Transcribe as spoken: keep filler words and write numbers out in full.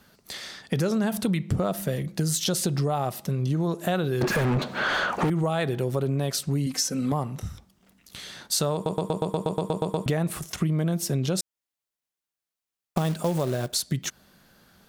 It doesn't have to be perfect. This is just a draft, and you will edit it and rewrite it over the next weeks and months. So again, for three minutes and just find overlaps between